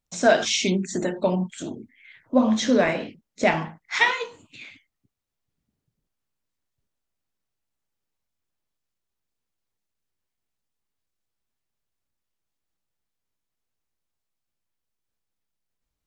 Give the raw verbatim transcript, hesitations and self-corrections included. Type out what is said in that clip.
色裙子的公主望出来讲嗨。